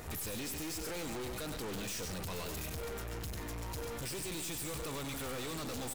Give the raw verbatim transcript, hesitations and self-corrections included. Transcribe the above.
Специалисты из Краевой контрольно-счетной палаты. Жители четвертого микрорайона домов